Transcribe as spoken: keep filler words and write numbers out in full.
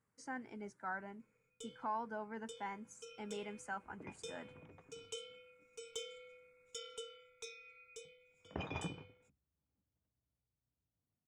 Son in his garden, he called over the fence and made himself understood.